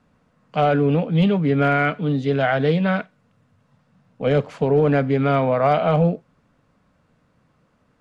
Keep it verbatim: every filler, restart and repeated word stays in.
قالوا نؤمن بما أنزل علينا ويكفرون بما وراءه